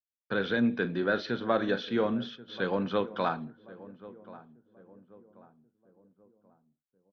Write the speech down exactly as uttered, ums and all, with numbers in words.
Presenten diverses variacions segons el clan.